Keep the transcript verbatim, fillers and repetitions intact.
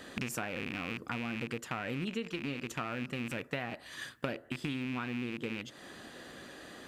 desire, you know, I wanted a guitar. And he did get me a guitar and things like that, but he wanted me to get an